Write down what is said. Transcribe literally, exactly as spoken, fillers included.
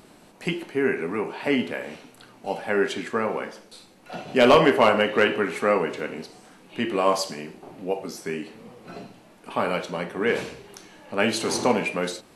peak period, a real heyday of heritage railways. Yeah, long before I made Great British Railway Journeys, people asked me what was the highlight of my career, and I used to astonish most